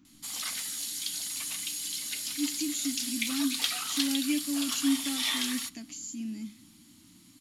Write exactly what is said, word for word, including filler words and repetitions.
Спустившись к грибам, человека очень так и их токсины.